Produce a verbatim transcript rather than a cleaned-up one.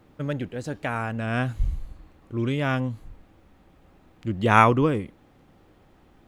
มันมันหยุดราชการนะรู้หรือยังหยุดยาวด้วย